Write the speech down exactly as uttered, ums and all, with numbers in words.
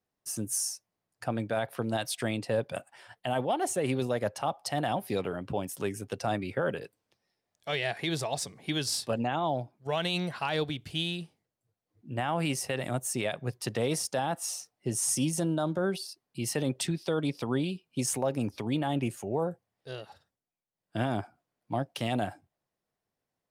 since coming back from that strained hip. And I want to say he was like a top ten outfielder in points leagues at the time he hurt it. Oh yeah, he was awesome. He was but now running high O B P. Now he's hitting, let's see, with today's stats, his season numbers, he's hitting two thirty-three. He's slugging three ninety-four. Ugh. Ah, Mark Canha.